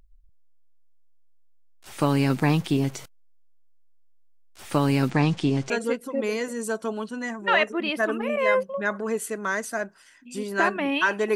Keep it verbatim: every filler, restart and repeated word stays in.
Foliobranchiate. Foliobranchiate. Há oito meses eu tô muito nervosa. Não, é por não isso quero me, mesmo. me aborrecer mais, sabe? De, na, a